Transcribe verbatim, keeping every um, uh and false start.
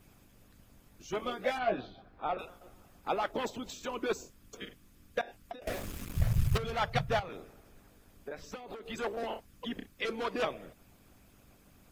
Je m'engage à, à la construction de, de la capitale, des centres qui seront équipés et modernes,